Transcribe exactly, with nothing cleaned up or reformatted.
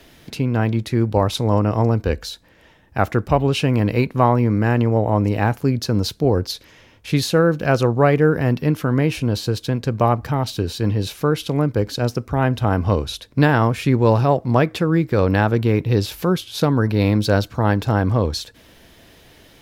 nineteen ninety-two Barcelona Olympics. After publishing an eight-volume manual on the athletes and the sports, she served as a writer and information assistant to Bob Costas in his first Olympics as the primetime host. Now she will help Mike Tirico navigate his first Summer Games as primetime host.